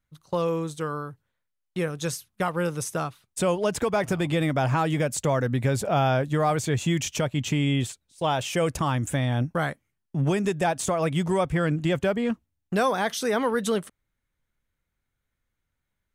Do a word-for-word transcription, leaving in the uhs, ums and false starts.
closed or, you know, just got rid of the stuff. So let's go back to the beginning about how you got started, because uh, you're obviously a huge Chuck E. Cheese slash Showtime fan. Right. When did that start? Like, you grew up here in D F W? No, actually, I'm originally from